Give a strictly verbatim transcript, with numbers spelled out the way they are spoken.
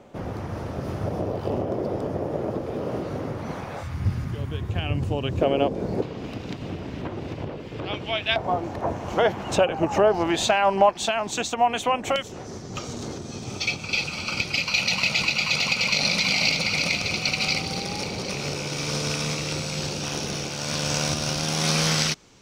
Got a bit of cannon fodder coming up. Don't break that one. Technical Trev with his sound sound system on this one, Trev.